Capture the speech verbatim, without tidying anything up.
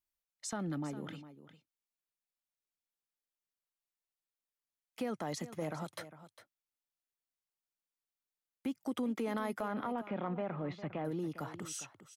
Sanna Majuri. Keltaiset verhot. Pikkutuntien aikaan alakerran verhoissa käy liikahdus.